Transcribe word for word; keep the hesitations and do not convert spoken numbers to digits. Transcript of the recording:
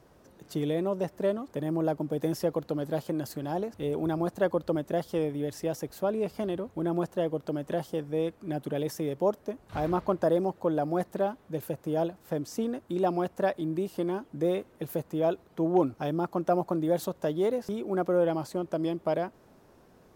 chilenos de estreno. Tenemos la competencia de cortometrajes nacionales, eh, una muestra de cortometrajes de diversidad sexual y de género, una muestra de cortometrajes de naturaleza y deporte. Además contaremos con la muestra del Festival FemCine y la muestra indígena del Festival Tubún. Además contamos con diversos talleres y una programación también para